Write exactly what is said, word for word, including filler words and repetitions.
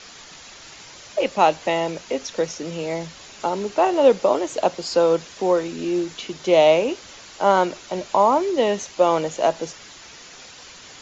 Hey Pod Fam, it's Kristen here. Um, we've got another bonus episode for you today, um, and on this bonus episode,